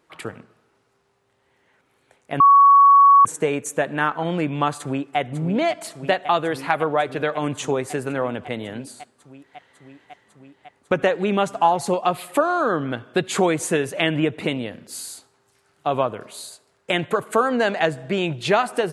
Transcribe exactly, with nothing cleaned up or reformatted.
doctrine. And states that not only must we admit that others have a right to their own choices and their own opinions, but that we must also affirm the choices and the opinions of others and affirm them as being just as